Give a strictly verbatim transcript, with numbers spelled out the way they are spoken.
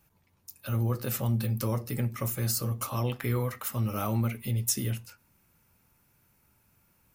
Er wurde von dem dortigen Professor Carl Georg von Raumer initiiert.